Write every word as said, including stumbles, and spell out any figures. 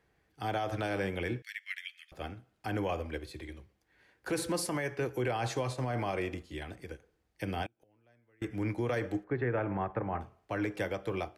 ആരാധനാലയങ്ങളിൽ പരിപാടികൾ നടത്താൻ അനുവാദം ലഭിച്ചിരിക്കുന്നു. ക്രിസ്മസ് സമയത്ത് ഒരു ആശ്വാസമായി മാറിയിരിക്കുകയാണ് ഇത്. എന്നാൽ ഓൺലൈൻ വഴി മുൻകൂറായി ബുക്ക് ചെയ്താൽ മാത്രമാണ് പള്ളിക്കകത്തുള്ള